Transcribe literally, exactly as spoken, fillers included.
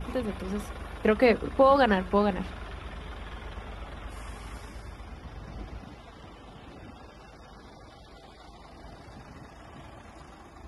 Entonces, creo que puedo ganar, puedo ganar.